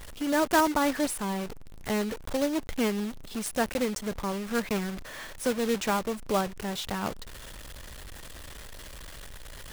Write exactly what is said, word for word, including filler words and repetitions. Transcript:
He knelt down by her side, and, pulling a pin, he stuck it into the palm of her hand so that a drop of blood gushed out.